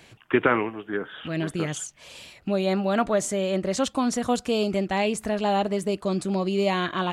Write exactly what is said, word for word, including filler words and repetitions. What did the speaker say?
¿Qué tal? Buenos días. Buenos días. Muy bien, bueno, pues eh, entre esos consejos que intentáis trasladar desde Kontsumobide a, a la